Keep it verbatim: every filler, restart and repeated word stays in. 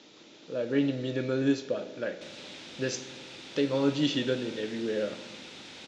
like very minimalist but like there's technology hidden in everywhere ah